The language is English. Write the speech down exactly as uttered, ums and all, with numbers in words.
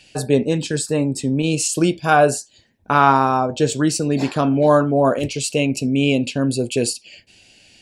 has been interesting to me. Sleep has uh, just recently become more and more interesting to me in terms of just